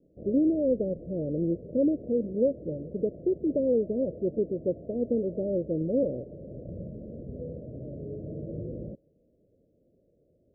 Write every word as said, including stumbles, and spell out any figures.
Bluemail dot com and use promo code WORKMAN to get fifty dollars off your purchase of five hundred dollars or more.